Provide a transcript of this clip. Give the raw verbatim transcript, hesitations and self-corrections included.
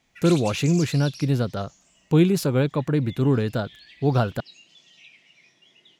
तर वॉशिंग मशिनांत कितें जाता, पयलीं सगळे कपडे भितूर उडयतात वो घालतात.